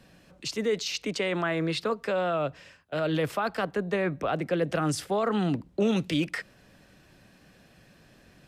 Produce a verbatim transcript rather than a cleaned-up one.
Știi, deci, știi ce e mai mișto? Că uh, le fac atât de... Adică le transform un pic